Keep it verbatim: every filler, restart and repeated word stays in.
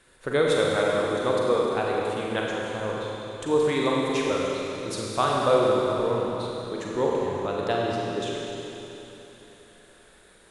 For Goto, however, was not above adding a few natural flowers, two or three long fish bones, and some fine bows and ornaments, which were brought him by the dandies of the district.